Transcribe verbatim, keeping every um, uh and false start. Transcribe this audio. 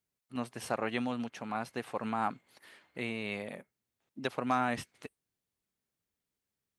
nos desarrollemos mucho más de forma, eh, de forma este,